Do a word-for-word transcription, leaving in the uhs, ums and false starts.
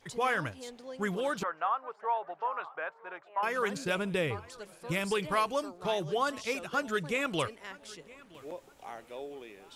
Requirements. Rewards are non-withdrawable bonus bets that expire in seven days. Gambling problem? Call one eight hundred gambler. What our goal is